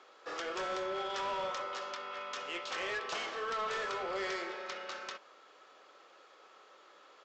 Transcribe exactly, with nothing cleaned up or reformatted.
You can't keep running away.